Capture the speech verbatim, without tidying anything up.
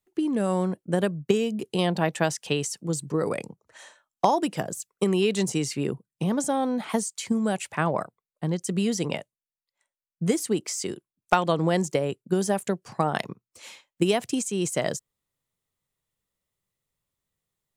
be known that a big antitrust case was brewing. All because, in the agency's view, Amazon has too much power, and it's abusing it. This week's suit, filed on Wednesday, goes after Prime. The F T C says